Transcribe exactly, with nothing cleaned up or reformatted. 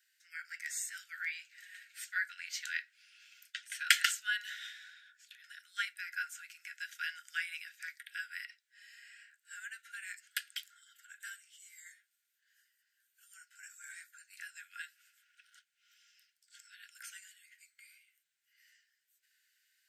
more of like a silvery, sparkly to it. So this one, let's turn that light back on so we can get the fun lighting effect of it. I'm going to put it, I'll put it down here. I want to put it where I put the other one, so that it looks like on my finger.